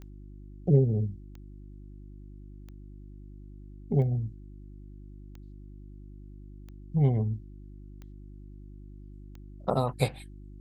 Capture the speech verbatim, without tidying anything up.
Ừm. Ừm. Ừm. Ờ, ô kê.